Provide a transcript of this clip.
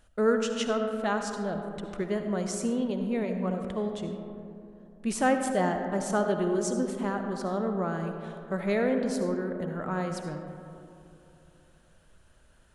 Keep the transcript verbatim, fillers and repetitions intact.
Urge Chub fast enough to prevent my seeing and hearing what I've told you. Besides that, I saw that Elizabeth's hat was on awry, her hair in disorder, and her eyes red.